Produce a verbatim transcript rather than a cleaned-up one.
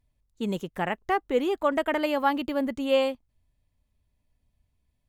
இன்னைக்கு கரெக்ட்டா பெரிய கொண்டைக்கடலைய வாங்கிட்டு வந்துட்டியே.